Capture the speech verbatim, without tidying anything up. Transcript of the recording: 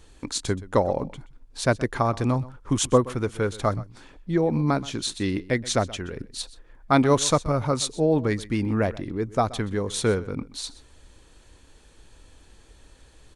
"Thanks to God," said the cardinal, who spoke for the first time, "your majesty exaggerates, and your supper has always been ready with that of your servants."